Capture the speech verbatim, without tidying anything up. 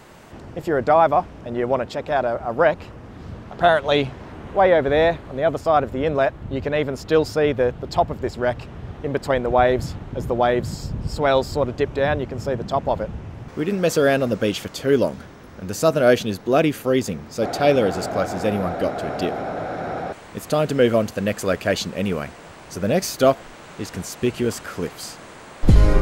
If you're a diver and you want to check out a, a wreck, apparently way over there on the other side of the inlet, you can even still see the, the top of this wreck in between the waves. As the waves swells sort of dip down, you can see the top of it. We didn't mess around on the beach for too long, and the Southern Ocean is bloody freezing, so Taylor is as close as anyone got to a dip. It's time to move on to the next location anyway, so the next stop is Conspicuous Cliffs.